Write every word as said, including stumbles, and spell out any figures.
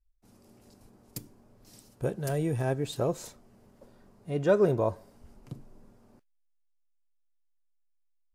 But now you have yourself a juggling ball.